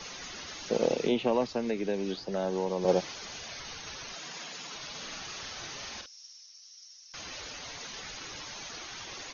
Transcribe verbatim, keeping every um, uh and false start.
Ee, İnşallah sen de gidebilirsin abi oralara.